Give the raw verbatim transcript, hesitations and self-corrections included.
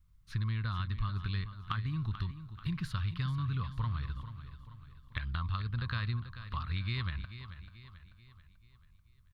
സിനിമയുടെ ആദ്യ ഭാഗത്തിലെ അടിയും കുത്തും എനിക്ക് സഹിക്കാവുന്നതിലും അപ്പുറമായിരുന്നു. രണ്ടാം ഭാഗത്തിന്റെ കാര്യം പറയുകയേ വേണ്ട.